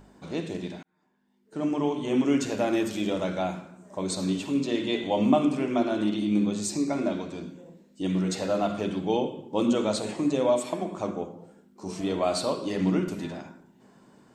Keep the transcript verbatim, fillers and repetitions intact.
되리라. 그러므로 예물을 제단에 드리려다가 거기서 네 형제에게 원망 들을 만한 일이 있는 것이 생각나거든 예물을 제단 앞에 두고 먼저 가서 형제와 화목하고 그 후에 와서 예물을 드리라.